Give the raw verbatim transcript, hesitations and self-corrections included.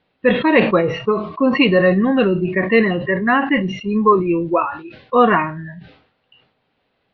Per fare questo, considera il numero di catene alternate di simboli uguali, o run.